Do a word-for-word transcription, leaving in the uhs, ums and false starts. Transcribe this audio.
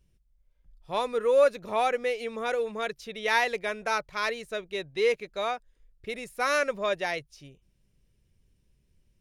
हम रोज घरमे इम्हर उम्हर छिड़िआयल गन्दा थारी सबकेँ देखि कऽ फिरिसान भऽ जाइत छी।